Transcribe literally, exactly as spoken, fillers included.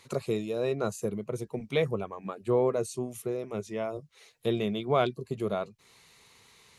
tragedia de nacer me parece complejo. La mamá llora, sufre demasiado, el nene igual, porque llorar